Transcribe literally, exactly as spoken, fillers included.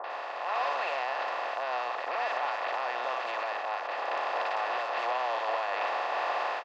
Oh, yeah. Uh, Red Hot. I love you, Red Hot. I love you all the way.